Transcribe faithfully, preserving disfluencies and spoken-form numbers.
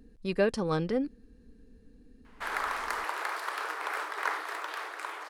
You go to London?